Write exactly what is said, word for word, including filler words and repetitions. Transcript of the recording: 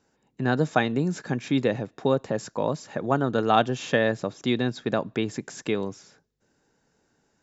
In other findings, countries that have poor test scores had one of the largest shares of students without basic skills